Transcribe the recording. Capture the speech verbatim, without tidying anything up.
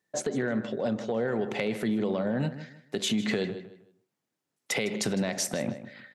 that your empl- employer will pay for you to learn that you could take to the next thing.